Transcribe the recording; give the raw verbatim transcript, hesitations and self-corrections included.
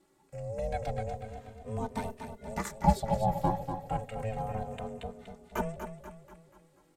nee na talaga moo tay ndax ay su defee fa tontu bi la waroon tontu am am